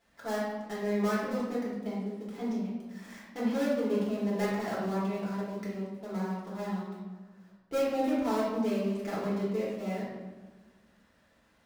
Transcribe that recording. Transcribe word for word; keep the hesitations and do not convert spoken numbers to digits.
Cleft and the remarkable circumstances attending it, and Hillerton became the Mecca of wandering automobiles for miles around. Big metropolitan dailies got wind of the affair,